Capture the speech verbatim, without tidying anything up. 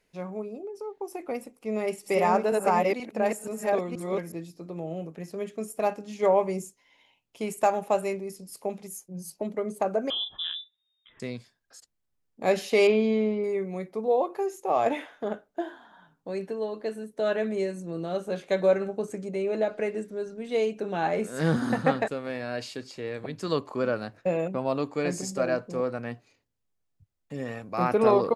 seja ruim, mas uma consequência que não é esperada sai e traz transtornos na vida de todo mundo, principalmente quando se trata de jovens que estavam fazendo isso descompromissadamente. Sim. Achei muito louca a história. Muito louca essa história mesmo. Nossa, acho que agora eu não vou conseguir nem olhar pra eles do mesmo jeito mais. Também acho, tchê. Muito loucura, né? É, Foi uma loucura essa muito história louco. toda, né? É, bah, Muito tá louco.